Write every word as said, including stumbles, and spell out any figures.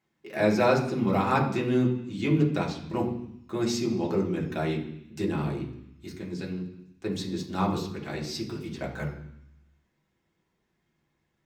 اعزاز تہٕ مراعات دِنہٕ یِم نہٕ تس برٛونٛہہ کٲنٛسہِ مۄغل ملکایہ دِنہٕ آیہ، یِتھ کٔنۍ زن تٔمۍ سٕنٛدِس ناوس پٮ۪ٹھ آیہِ سِکہٕ اِجرا کرنہٕ۔